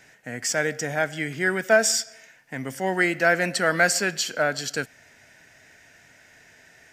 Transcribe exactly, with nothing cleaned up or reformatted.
Excited to have you here with us. And before we dive into our message, uh, just a